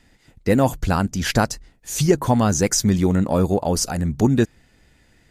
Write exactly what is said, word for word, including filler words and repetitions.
Dennoch plant die Stadt, vier Komma sechs Millionen Euro aus einem Bundes